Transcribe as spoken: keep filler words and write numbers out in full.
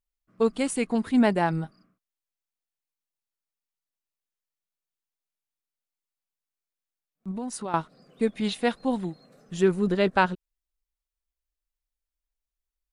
Ok, c'est compris, madame. Bonsoir. Que puis-je faire pour vous? Je voudrais parler.